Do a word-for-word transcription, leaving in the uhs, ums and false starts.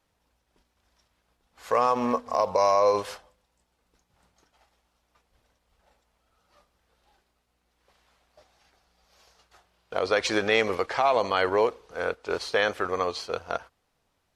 from above that was actually the name of a column I wrote at uh, Stanford when I was uh,